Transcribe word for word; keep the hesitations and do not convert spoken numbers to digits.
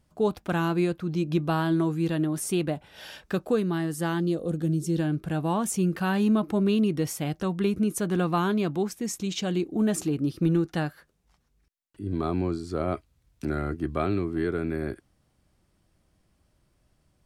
Kot pravijo tudi gibalno ovirane osebe, kako imajo zanje organiziran prevoz in kaj ima pomeni deseta obletnica delovanja, boste slišali v naslednjih minutah. Imamo za uh, gibalno ovirane